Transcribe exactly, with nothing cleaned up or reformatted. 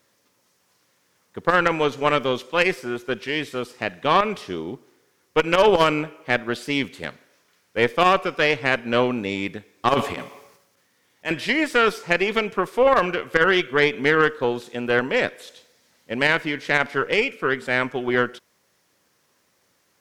Capernaum was one of those places that Jesus had gone to, but no one had received him. They thought that they had no need of him. And Jesus had even performed very great miracles in their midst. In Matthew chapter eight, for example, we are told